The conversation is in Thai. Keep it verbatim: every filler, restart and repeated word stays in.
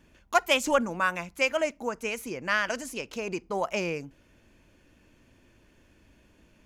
ก็เจ๊ชวนหนูมาไงเจ๊ก็เลยกลัวเจ๊เสียหน้าแล้วจะเสียเครดิตตัวเอง